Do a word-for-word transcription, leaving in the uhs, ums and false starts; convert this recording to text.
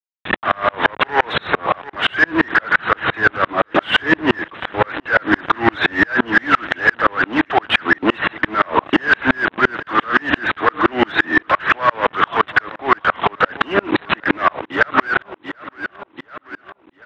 вопрос об улучшении как с соседом отношений с властями Грузии, я не вижу для этого ни почвы, ни сигнала. Если бы правительство Грузии послало бы хоть какой-то, хоть один сигнал, я бы, я бы, я бы, я